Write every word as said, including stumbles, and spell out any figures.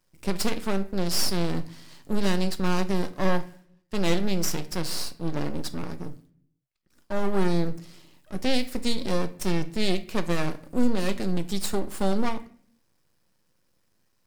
kapitalfondenes øh, udlejningsmarked og den almene sektors udlejningsmarked. Og, øh, og det er ikke fordi, at øh, det ikke kan være udmærket med de to former.